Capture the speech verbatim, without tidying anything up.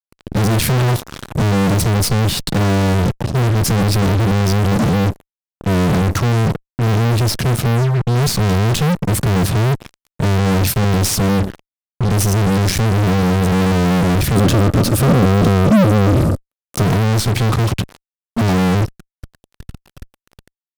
Also ich finde auch, dass man es nicht hundertprozentig in so eine Agentur oder ähnliches knüpfen muss oder sollte, auf keinen Fall. Ich finde, dass das ist immer schwierig, Physiotherapie zu finden oder sein eigenes Süppchen kocht.